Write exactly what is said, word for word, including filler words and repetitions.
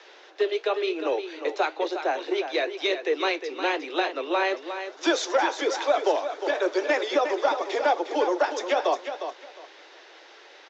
de mi camino. Esta cosa está rica y ardiente. nineteen ninety Latin Alliance. This rap is clever, better than any other rapper can ever put a rap together.